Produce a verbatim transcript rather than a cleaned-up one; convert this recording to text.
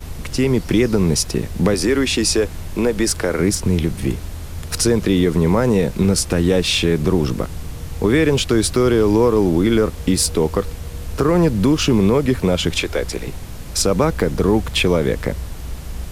к теме преданности, базирующейся на бескорыстной любви. В центре ее внимания настоящая дружба. Уверен, что история Лорел Уиллер и Стокарт тронет души многих наших читателей. Собака – друг человека.